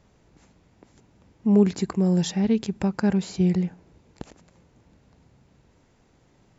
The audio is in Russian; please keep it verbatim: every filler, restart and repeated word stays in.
мультик малышарики по карусели